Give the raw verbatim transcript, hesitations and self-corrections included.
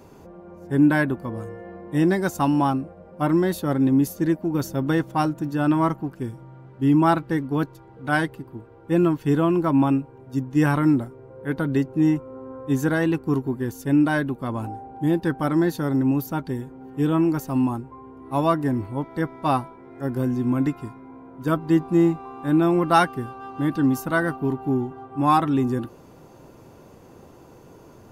सेंडाय दुकाबान एने का सम्मान परमेश्वर ने मिस्त्री को का सबे फालतू जानवर को के बीमार टे गोच डाय की को एनो फिरौन का मन जिद्दी हरंडा एटा डिचनी इजराइली कुरकु के सेंडाय दुकाबान मेटे परमेश्वर ने मूसा टे फिरौन का सम्मान आवागेन होप टेप्पा का गलजी मडी के जब डिचनी एनो डाके मेटे मिस्रा का कुरकु मार लीजन